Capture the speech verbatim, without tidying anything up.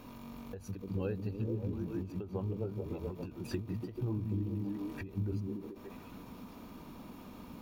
Es gibt neue Technologien, insbesondere die Nickel-Zink-Technologie für Industrie.